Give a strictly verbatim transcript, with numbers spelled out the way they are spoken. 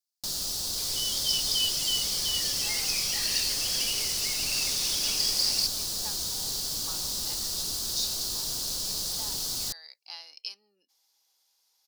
Model X G O. Is that here uh, in